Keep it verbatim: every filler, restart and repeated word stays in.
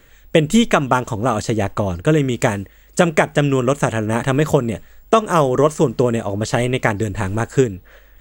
เป็นที่กำบังของเหล่าอาชญากรก็เลยมีการจำกัดจำนวนรถสาธารณะทำให้คนเนี่ยต้องเอารถส่วนตัวเนี่ยออกมาใช้ในการเดินทางมากขึ้น